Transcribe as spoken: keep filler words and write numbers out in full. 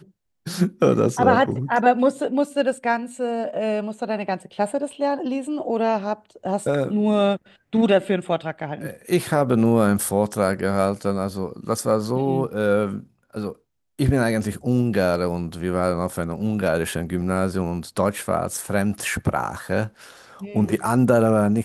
Ja, das Aber war hat, gut. aber musste, musste das ganze, äh, musste deine ganze Klasse das ler- lesen oder habt, hast Äh, nur du dafür einen Vortrag gehalten? Ich habe nur einen Vortrag gehalten. Also das war so, Mhm. äh, also ich bin eigentlich Ungar und wir waren auf einem ungarischen Gymnasium und Deutsch war als Fremdsprache und die Mhm. anderen waren nicht